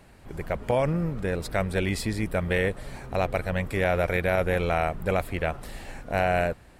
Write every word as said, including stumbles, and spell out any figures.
de Cap Pont, dels Camps Elisis i també a l'aparcament que hi ha darrere de la, de la fira. Eh,